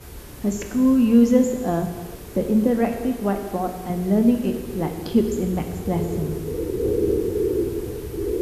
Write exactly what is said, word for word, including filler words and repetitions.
Her school uses uh, the interactive whiteboard and learning it like cubes in maths lesson.